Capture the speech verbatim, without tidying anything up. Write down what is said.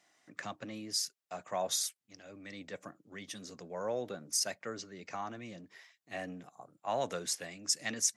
companies across, you know, many different regions of the world and sectors of the economy and and um, all of those things. And it's